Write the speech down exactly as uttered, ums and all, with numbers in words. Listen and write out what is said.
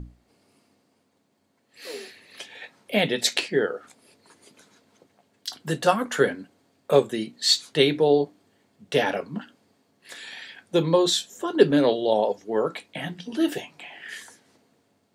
and its cure. The doctrine of the stable datum, the most fundamental law of work and living.